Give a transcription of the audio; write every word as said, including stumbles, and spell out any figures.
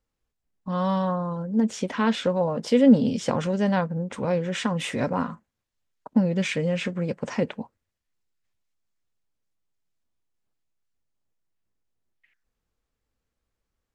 哦，那其他时候，其实你小时候在那儿可能主要也是上学吧，空余的时间是不是也不太多？